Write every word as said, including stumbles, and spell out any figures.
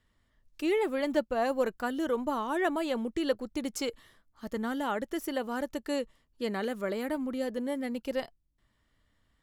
கீழ விழுந்தப்ப ஒரு கல்லு ரொம்ப ஆழமா என் முட்டில குத்திடுச்சு, அதனால அடுத்த சில வாரத்துக்கு என்னால விளையாட முடியாதுன்னு நெனைக்கிறேன்.